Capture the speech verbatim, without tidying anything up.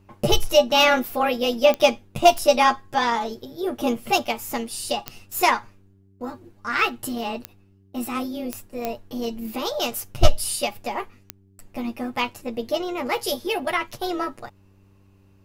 pitched it down for you, you could pitch it up, uh, you can think of some shit. So, what I did is I used the advanced pitch shifter. Gonna go back to the beginning and let you hear what I came up with.